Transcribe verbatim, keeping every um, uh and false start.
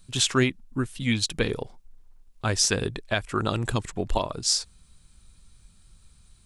just straight refused bail, I said after an uncomfortable pause.